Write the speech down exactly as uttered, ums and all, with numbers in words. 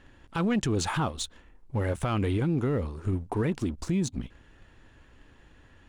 I went to his house, where I found a young girl who greatly pleased me.